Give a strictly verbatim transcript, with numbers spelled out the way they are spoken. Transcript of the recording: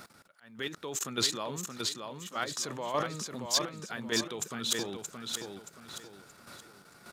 Ein weltoffenes Land, Land, Land, Schweizer Waren und ein weltoffenes Volk.